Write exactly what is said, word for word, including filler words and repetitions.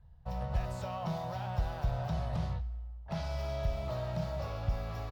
and that's alright.